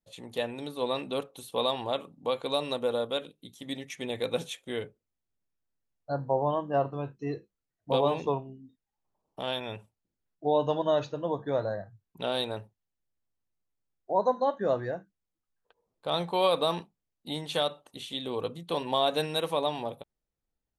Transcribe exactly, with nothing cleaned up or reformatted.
Şimdi kendimiz olan dört yüz falan var. Bakılanla beraber iki bin üç bine kadar çıkıyor. Yani babanın yardım ettiği, babanın Babam sorumluluğu. aynen. O adamın ağaçlarına bakıyor hala yani. Aynen. O adam ne yapıyor abi ya? Kanka o adam inşaat işiyle uğra. Bir ton madenleri falan var.